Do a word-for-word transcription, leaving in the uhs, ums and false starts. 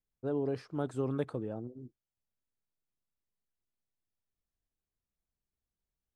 Ve uğraşmak zorunda kalıyor, anladın mı?